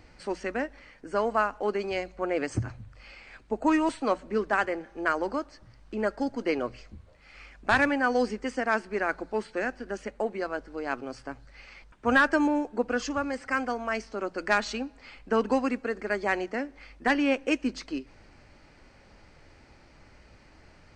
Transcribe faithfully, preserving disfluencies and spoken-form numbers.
со себе за ова одење по невеста? По кој основ бил даден налогот и на колку денови? Бараме налозите, се разбира ако постојат, да се објават во јавноста. Понатаму го прашуваме скандал мајсторот Гаши да одговори пред граѓаните дали е етички